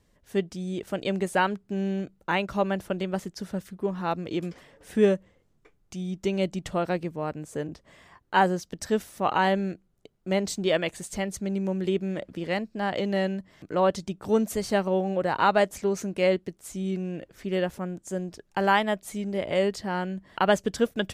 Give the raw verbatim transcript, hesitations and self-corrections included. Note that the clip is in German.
für die von ihrem gesamten Einkommen, von dem, was sie zur Verfügung haben, eben für die Dinge, die teurer geworden sind. Also es betrifft vor allem Menschen, die am Existenzminimum leben, wie RentnerInnen, Leute, die Grundsicherung oder Arbeitslosengeld beziehen. Viele davon sind alleinerziehende Eltern. Aber es betrifft natürlich